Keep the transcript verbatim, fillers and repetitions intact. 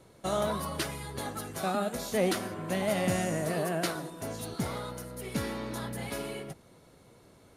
God save me.